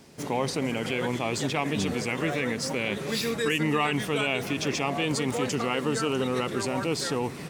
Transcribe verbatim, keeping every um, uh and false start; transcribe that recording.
Of course, I mean, our J one thousand championship is everything. It's the breeding ground for the future champions and future drivers that are going to represent us. So